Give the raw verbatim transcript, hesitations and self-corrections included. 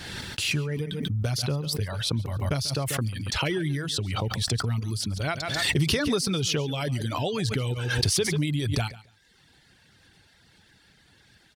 curated best ofs. They are some of our best stuff from the entire year, so we hope you stick around to listen to that. If you can't listen to the show live, you can always go to civic media dot com.